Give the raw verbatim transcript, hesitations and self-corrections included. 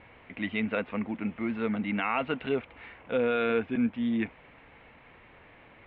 wirklich jenseits von Gut und Böse, wenn man die Nase trifft, äh, sind die